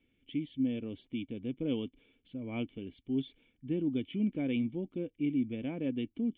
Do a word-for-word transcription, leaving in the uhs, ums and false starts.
cisme rostite de preot, sau altfel spus, de rugăciuni care invocă eliberarea de tot